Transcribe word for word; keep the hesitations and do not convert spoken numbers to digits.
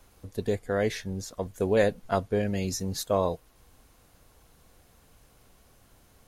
The decorations of the Wet are Burmese in style.